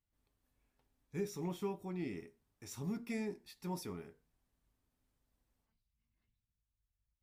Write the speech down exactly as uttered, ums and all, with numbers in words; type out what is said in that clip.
え、その証拠に、え、サムケン知ってますよね？